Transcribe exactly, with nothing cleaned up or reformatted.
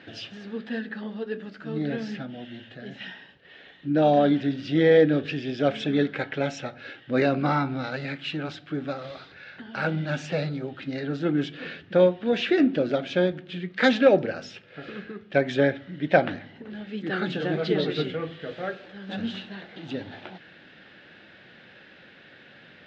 Z butelką wody pod kołdrą. Niesamowite. No i to gdzie, no przecież zawsze wielka klasa. Moja mama, jak się rozpływała. Anna Seniuk, nie rozumiesz? To było święto zawsze, każdy obraz. Także witamy. No witam, witam, witam cieszę się. Tak? Cześć. Idziemy.